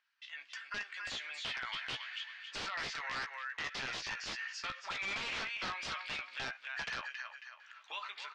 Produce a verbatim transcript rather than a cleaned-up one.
and time-consuming challenge. Sorry, Thor, it just is. But we may have found something that could help. Welcome to